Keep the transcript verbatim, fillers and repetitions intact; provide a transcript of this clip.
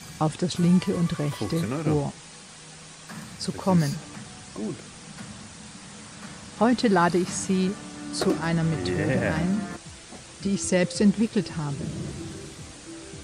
auf das linke und rechte Ohr zu kommen. Gut. Heute lade ich Sie zu einer Methode yeah. ein, die ich selbst entwickelt habe.